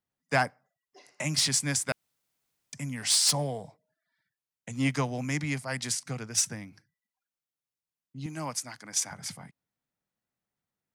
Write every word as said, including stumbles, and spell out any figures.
that anxiousness that's in your soul. And you go, well, maybe if I just go to this thing, you know it's not going to satisfy you.